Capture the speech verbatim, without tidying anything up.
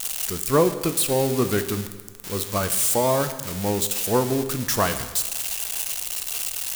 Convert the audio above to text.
The throat that swallowed the victim was by far the most horrible contrivance.